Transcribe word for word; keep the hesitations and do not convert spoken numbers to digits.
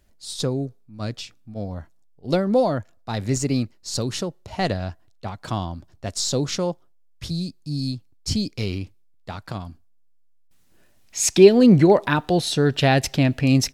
so much more. Learn more by visiting social peta dot com. That's social, P E T A dot com. Scaling your Apple search ads campaigns